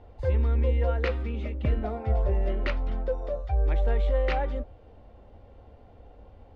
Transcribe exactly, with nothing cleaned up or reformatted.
Cima me olha, finge que não me vê, mas tá cheia de